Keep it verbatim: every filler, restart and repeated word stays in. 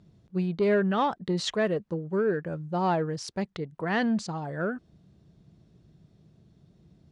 We dare not discredit the word of thy respected grandsire."